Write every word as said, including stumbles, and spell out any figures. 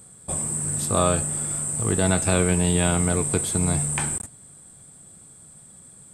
so that we don't have to have any uh, metal clips in there.